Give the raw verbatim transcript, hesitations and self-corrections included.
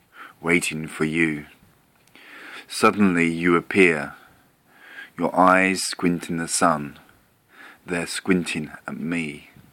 waiting for you. Suddenly you appear, your eyes squinting the sun, they're squinting at me.